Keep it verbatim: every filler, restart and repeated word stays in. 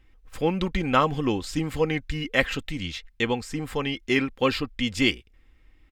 phone দুটির নাম হল সিম্ফনি টি একশো তিরিশ এবং সিম্ফনি এল পঁয়ষট্টি জে